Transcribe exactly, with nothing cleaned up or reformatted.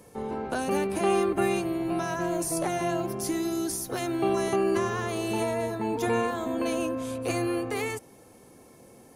But I can't bring myself to swim when I am drowning in this.